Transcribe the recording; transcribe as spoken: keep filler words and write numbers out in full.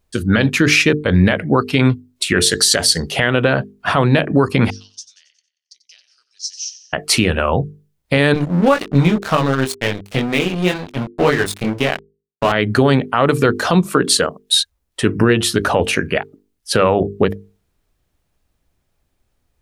of mentorship and networking to your success in Canada, how networking helped Meg to get her position at T and O, and what newcomers and Canadian employers can get by going out of their comfort zones to bridge the culture gap. So with